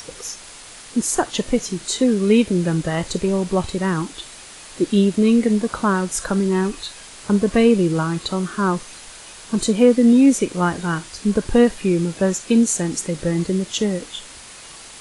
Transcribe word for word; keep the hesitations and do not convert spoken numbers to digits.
It's such a pity, too, leaving them there to be all blotted out. The evening and the clouds coming out, and the Bailey light on Howth, and to hear the music like that, and the perfume of those incense they burned in the church.